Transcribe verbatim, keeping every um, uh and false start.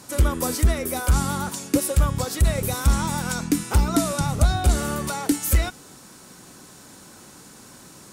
Você não pode negar, você não pode negar. Alô, alô, vai ser...